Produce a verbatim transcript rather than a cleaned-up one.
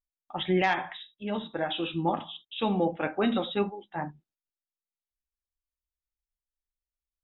Els llacs i els braços morts són molt freqüents al seu voltant.